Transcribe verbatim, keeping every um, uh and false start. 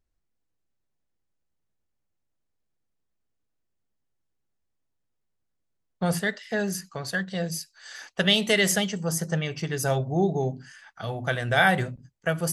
Com certeza, com certeza. Também é interessante você também utilizar o Google, ah, o calendário, para você